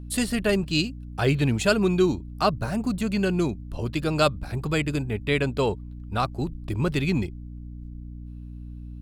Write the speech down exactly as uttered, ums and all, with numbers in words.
చేసే టైంకి ఐదు నిమిషాల ముందు ఆ బ్యాంకు ఉద్యోగి నన్ను భౌతికంగా బ్యాంకు బయటకు నెట్టేయడంతో నాకు దిమ్మ తిరిగింది.